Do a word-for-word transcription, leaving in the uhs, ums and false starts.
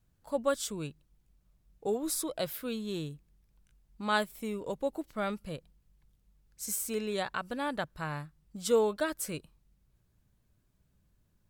Kobɔtwe, Owusu Afriye, Matthew Opoku Prempeh, Cecilia Abena Dapaah, Joe Gatti.